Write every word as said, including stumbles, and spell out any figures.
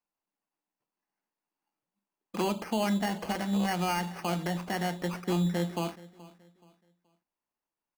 Both for the Academy Award for Best Adapted Screenplay for